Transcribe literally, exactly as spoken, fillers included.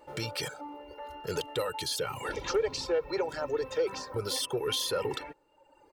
beacon in the darkest hour. The critics said we don't have what it takes. When the score is settled,